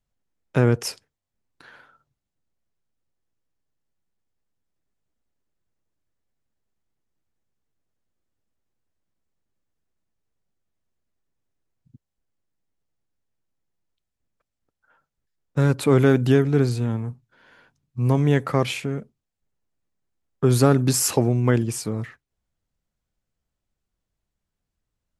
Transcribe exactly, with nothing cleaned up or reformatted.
Evet. Evet, öyle diyebiliriz yani. Nami'ye karşı özel bir savunma ilgisi var.